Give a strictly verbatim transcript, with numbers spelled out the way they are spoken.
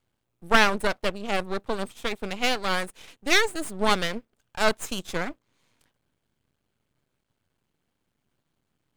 roundup that we have. We're pulling straight from the headlines. There's this woman, a teacher,